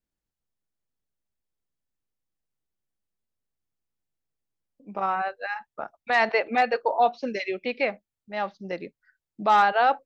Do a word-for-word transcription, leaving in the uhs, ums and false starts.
बारह, मैं दे, मैं देखो ऑप्शन दे रही हूँ, ठीक है। मैं ऑप्शन दे रही हूँ। बारह,